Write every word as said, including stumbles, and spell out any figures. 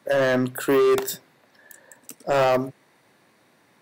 and create um,